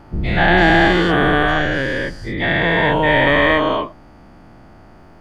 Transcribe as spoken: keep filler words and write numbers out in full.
In